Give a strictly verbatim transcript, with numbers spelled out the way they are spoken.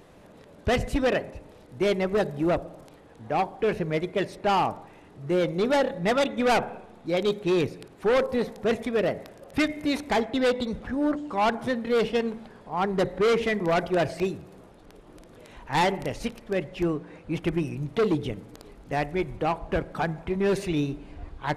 Perseverance. They never give up. Doctors, medical staff, they never, never give up any case. Fourth is perseverance. Fifth is cultivating pure concentration on the patient, what you are seeing. And the sixth virtue is to be intelligent. That means doctor continuously